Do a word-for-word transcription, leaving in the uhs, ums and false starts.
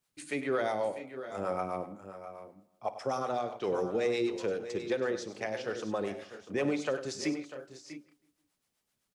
figure out um, a product or a way to, to generate some cash or some money, then we start to seek